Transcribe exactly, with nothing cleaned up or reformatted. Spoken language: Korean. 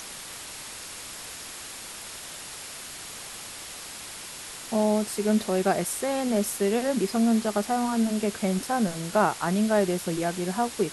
어, 지금 저희가 에스엔에스를 미성년자가 사용하는 게 괜찮은가 아닌가에 대해서 이야기를 하고